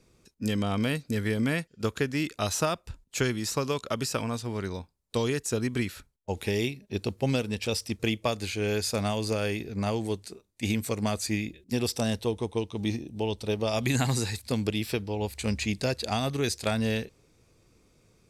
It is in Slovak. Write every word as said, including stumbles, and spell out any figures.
nemáme, nevieme, dokedy ASAP, čo je výsledok, aby sa o nás hovorilo. To je celý brief. OK, je to pomerne častý prípad, že sa naozaj na úvod tých informácií nedostane toľko, koľko by bolo treba, aby naozaj v tom briefe bolo v čom čítať. A na druhej strane